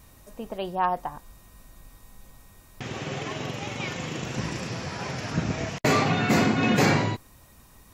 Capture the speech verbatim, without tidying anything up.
ઉપસ્થિત રહ્યા હતા.